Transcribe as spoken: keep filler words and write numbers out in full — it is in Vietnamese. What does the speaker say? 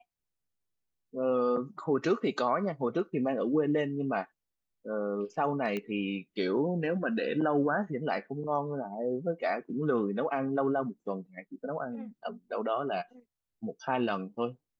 Ờ, hồi trước thì có nha, hồi trước thì mang ở quê lên, nhưng mà ờ, sau này thì kiểu nếu mà để lâu quá thì nó lại không ngon lại, với cả cũng lười nấu ăn, lâu lâu một tuần thì chỉ có nấu Ừ. ăn ở đâu đó là Ừ. một hai lần thôi.